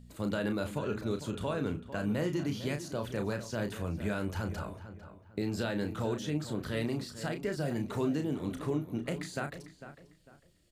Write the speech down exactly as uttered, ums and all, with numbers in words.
von deinem Erfolg nur zu träumen? Dann melde dich jetzt auf der Website von Björn Tantau. In seinen Coachings und Trainings zeigt er seinen Kundinnen und Kunden exakt,